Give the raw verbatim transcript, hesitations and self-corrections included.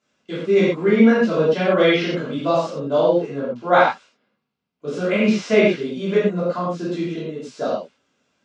if the agreement of a generation could be thus annulled in a breath, was there any safety even in the Constitution itself?